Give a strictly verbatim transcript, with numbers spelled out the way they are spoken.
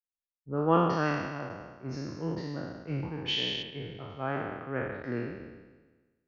The one time is ultimate encryption if applied correctly.